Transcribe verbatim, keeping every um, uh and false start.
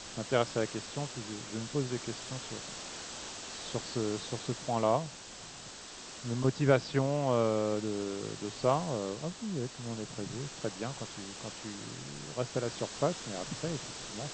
s'intéresse à la question, puis je, je me pose des questions sur, sur ce, sur ce point-là. Les motivations euh, de, de ça, euh, ah oui, tout le monde est très, très bien quand tu, quand tu restes à la surface, mais après, effectivement,